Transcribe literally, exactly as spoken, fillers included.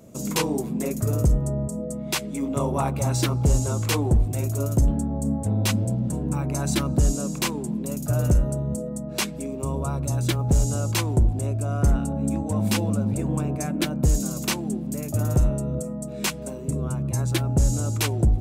Prove, nigga. You know I got something to prove, nigga. I got something to prove, nigga. You know I got something to prove, nigga. You a fool if you ain't got nothing to prove, nigga. Cause you I got something to prove.